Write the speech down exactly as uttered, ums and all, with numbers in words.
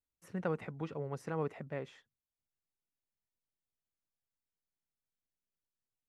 انت ما بتحبوش او ممثله ما بتحبهاش؟